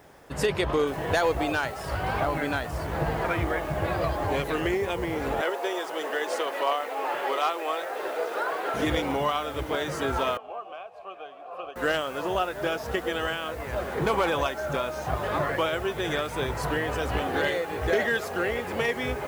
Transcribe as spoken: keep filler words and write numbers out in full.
The ticket booth, that would be nice. That would be nice. How about you, Ray? Yeah, for me, I mean, everything has been great so far. What I want, getting more out of the place, is uh, more mats for the for the ground. There's a lot of dust kicking around. Nobody likes dust, but everything else, the experience has been great. Bigger screens, maybe.